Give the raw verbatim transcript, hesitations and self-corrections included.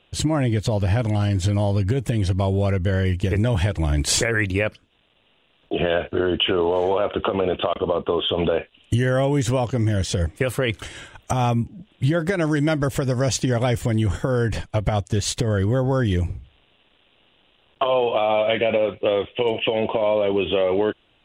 This Morning gets all the headlines, and all the good things about Waterbury get no headlines. Buried, yep. Yeah, very true. Well, we'll have to come in and talk about those someday. You're always welcome here, sir. Feel free. Um, you're going to remember for the rest of your life when you heard about this story. Where were you? Oh, uh, I got a, a phone phone call. I was uh, working